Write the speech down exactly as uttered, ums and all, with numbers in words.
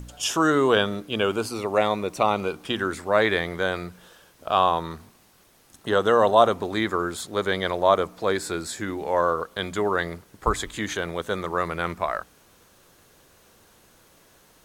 true, and you know this is around the time that Peter's writing, then um, you know there are a lot of believers living in a lot of places who are enduring persecution within the Roman Empire.